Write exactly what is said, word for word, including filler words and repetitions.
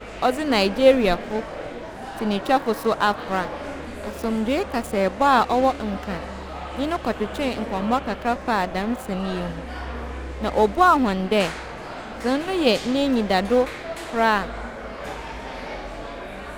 ɔdze Nigeria fo te ne twafo so Accra. Asomdwe kasɛɛbɔ a ɔwɔ nka ni no kɔtwetwe nkɔmmɔ kakra fa dam sɛm yi ho. Na obu ahon dɛ zan no yɛ n'enyi dado kra